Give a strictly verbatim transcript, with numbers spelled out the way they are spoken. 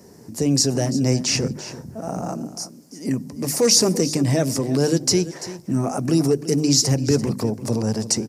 things of that nature. Um, you know, before something can have validity, you know, I believe it needs to have biblical validity.